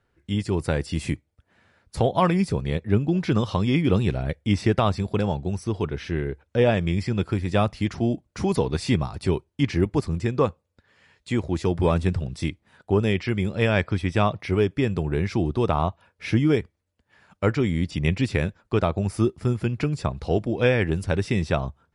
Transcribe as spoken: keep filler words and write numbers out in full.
依旧在继续。从二零一九年人工智能行业遇冷以来，一些大型互联网公司或者是 A I 明星的科学家提出出走的戏码就一直不曾间断。据虎嗅不完全统计，国内知名 A I 科学家职位变动人数多达十余位，而这与几年之前各大公司纷纷争抢头部 A I 人才的现象